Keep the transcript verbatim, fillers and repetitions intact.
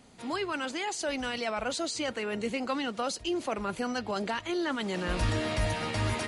Muy buenos días, soy Noelia Barroso, siete y veinticinco minutos, información de Cuenca en la mañana.